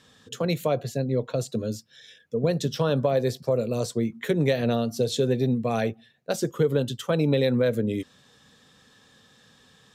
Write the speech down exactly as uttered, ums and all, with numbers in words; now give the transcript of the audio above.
twenty-five percent of your customers that went to try and buy this product last week couldn't get an answer, so they didn't buy. That's equivalent to twenty million revenue.